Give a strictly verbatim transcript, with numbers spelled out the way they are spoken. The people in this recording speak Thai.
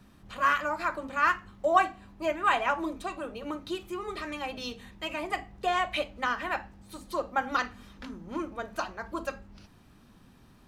พระแล้วค่ะคุณพระโอ๊ยเวียนไม่ไหวแล้วมึงช่วยกูแบบนี้มึงคิดซิว่ามึงทำยังไงดีในการที่จะแก้เผ็ดหนาให้แบบสุดๆมันๆวันจันทร์นะกูจะ